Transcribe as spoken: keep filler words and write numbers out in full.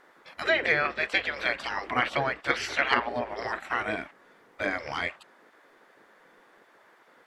They do, they take it into account, but I feel like this should have a little bit more credit than, like,